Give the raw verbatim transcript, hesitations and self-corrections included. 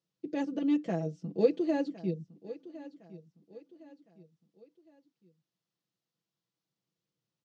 E perto da minha casa. Oito reais o quilo. Oito reais o quilo. Oito reais o quilo. Oito reais o quilo.